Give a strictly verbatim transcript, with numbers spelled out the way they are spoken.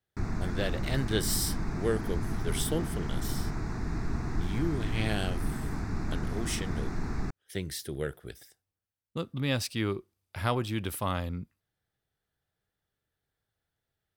on that endless work of their soulfulness, you have an ocean of things to work with. Let, let me ask you, how would you define